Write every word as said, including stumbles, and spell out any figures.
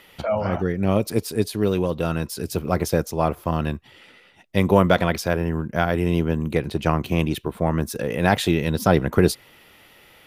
Oh, wow. I agree. No, it's it's it's really well done. It's it's a, like I said, it's a lot of fun. And and going back and like I said, I didn't I didn't even get into John Candy's performance. And actually, and it's not even a criticism.